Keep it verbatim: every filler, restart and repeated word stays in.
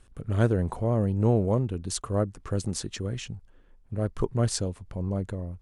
But neither inquiry nor wonder described the present situation, and I put myself upon my guard.